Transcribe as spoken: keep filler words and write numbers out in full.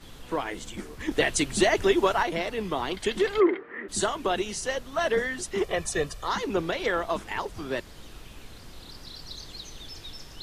Surprised you. That's exactly what I had in mind to do. Somebody said letters, and since I'm the mayor of Alphabet